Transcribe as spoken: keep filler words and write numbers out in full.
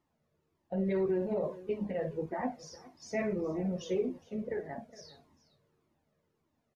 El llaurador entre advocats sembla un ocell entre gats.